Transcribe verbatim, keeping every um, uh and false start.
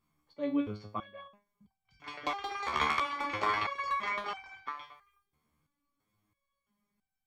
Stay with us to find out.